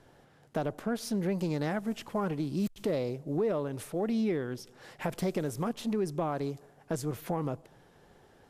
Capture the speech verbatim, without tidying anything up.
that a person drinking an average quantity each day will, in forty years, have taken as much into his body as would form a